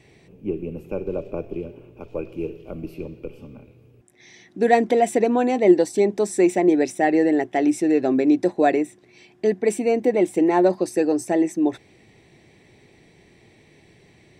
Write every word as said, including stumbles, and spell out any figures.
y el bienestar de la patria a cualquier ambición personal. Durante la ceremonia del doscientos seis aniversario del natalicio de don Benito Juárez, el presidente del Senado, José González Mor